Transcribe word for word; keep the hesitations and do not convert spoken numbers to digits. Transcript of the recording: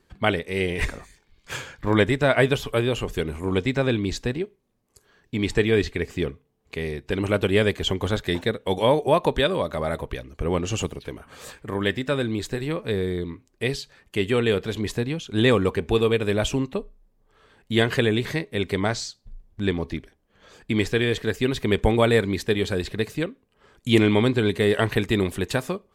Vale, eh, ruletita, hay dos, hay dos opciones. Ruletita del misterio y misterio de discreción. Que tenemos la teoría de que son cosas que Iker o, o, o ha copiado o acabará copiando. Pero bueno, eso es otro tema. Ruletita del misterio eh, es que yo leo tres misterios, leo lo que puedo ver del asunto y Ángel elige el que más le motive. Y misterio de discreción es que me pongo a leer misterios a discreción y en el momento en el que Ángel tiene un flechazo,